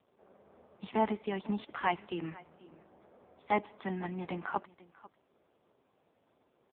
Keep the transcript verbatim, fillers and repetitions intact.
Ich werde sie euch nicht preisgeben. Selbst wenn man mir den Kopf